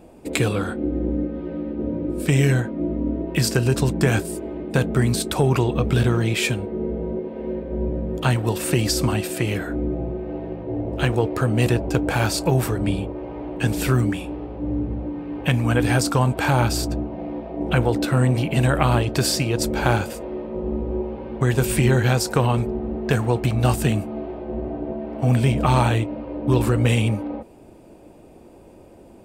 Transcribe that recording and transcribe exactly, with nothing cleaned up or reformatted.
killer. Fear is the little death that brings total obliteration. I will face my fear. I will permit it to pass over me and through me. And when it has gone past, I will turn the inner eye to see its path. Where the fear has gone, there will be nothing. Only I will remain.